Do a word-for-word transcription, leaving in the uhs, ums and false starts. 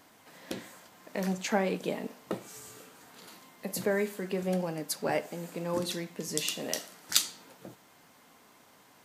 and try again. It's very forgiving when it's wet, and you can always reposition it.